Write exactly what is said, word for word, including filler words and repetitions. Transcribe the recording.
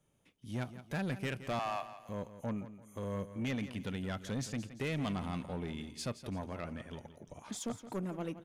Ja tällä kertaa on o, mielenkiintoinen jakso. Ensinnäkin teemanahan oli sattumanvarainen elokuva. Sokkona valittiin